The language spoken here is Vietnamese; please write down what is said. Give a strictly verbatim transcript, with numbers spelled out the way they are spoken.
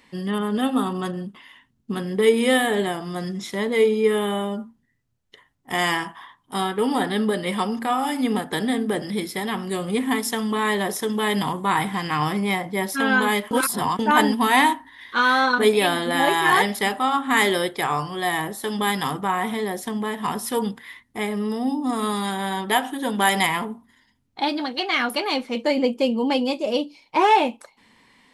Ờ, nếu mà mình mình đi á, là mình sẽ đi ờ, à ờ, đúng rồi, Ninh Bình thì không có, nhưng mà tỉnh Ninh Bình thì sẽ nằm gần với hai sân bay là sân bay Nội Bài Hà Nội nha, và sân À, bay Phú Xỏn Thanh Tân. Hóa. À, Bây em giờ mới là hết. em sẽ có hai lựa chọn là sân bay Nội Bài hay là sân bay Thọ Xuân. Em muốn ờ, đáp xuống sân bay nào? Ê, nhưng mà cái nào cái này phải tùy lịch trình của mình nha chị. Ê,